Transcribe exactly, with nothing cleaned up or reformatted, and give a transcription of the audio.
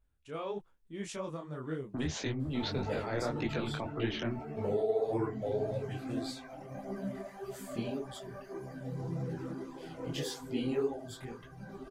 Joe, you show them the room. This sim uses a hierarchical composition. More and more because it feels good. It just feels good.